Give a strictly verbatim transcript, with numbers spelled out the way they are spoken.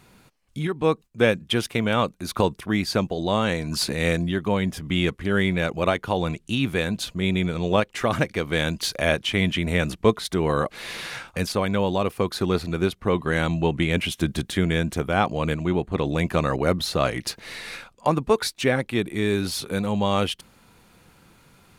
Your book that just came out is called Three Simple Lines, and you're going to be appearing at what I call an event, meaning an electronic event at Changing Hands Bookstore. And so I know a lot of folks who listen to this program will be interested to tune in to that one, and we will put a link on our website. On the book's jacket is an homage